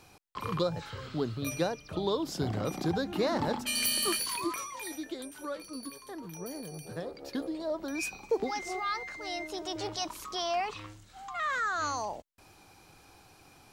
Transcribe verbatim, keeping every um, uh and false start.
But when he got close enough to the cat, he became frightened and ran back to the others. What's wrong, Clancy? Did you get scared? No.